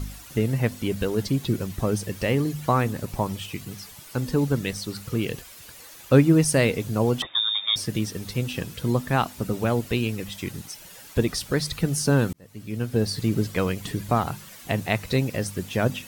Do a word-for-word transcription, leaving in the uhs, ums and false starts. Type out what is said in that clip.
then have the ability to impose a daily fine upon students until the mess was cleared. O U S A acknowledged the city's intention to look out for the well-being of students, but expressed concern that the university was going too far and acting as the judge